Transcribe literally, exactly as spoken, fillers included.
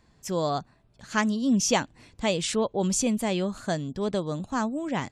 做哈尼印象。他也说，我们现在有很多的文化污染，